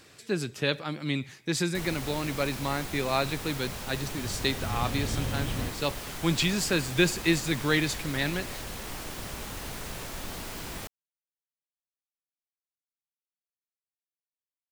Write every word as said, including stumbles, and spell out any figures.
As a tip, I mean, this isn't going to blow anybody's mind theologically, but I just need to state the obvious sometimes for myself. When Jesus says this is the greatest commandment,